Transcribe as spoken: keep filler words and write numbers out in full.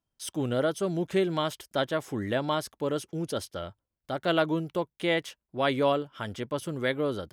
स्कूनराचो मुखेल मास्ट ताच्या फुडल्या मास्ट परस उंच आसता, ताका लागून तो कॅच वा यॉल हांचेपसून वेगळो जाता.